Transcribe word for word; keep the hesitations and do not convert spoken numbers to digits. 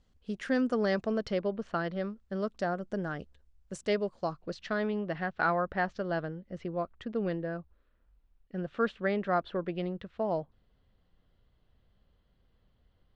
He trimmed the lamp on the table beside him and looked out at the night. The stable clock was chiming the half hour past eleven as he walked to the window, and the first raindrops were beginning to fall.